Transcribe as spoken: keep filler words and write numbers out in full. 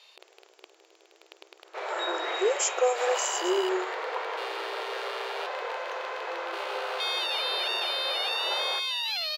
Малышка в России.